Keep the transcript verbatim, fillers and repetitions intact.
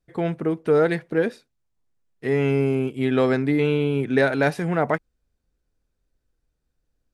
como un producto de AliExpress eh, y lo vendí, le, le haces una página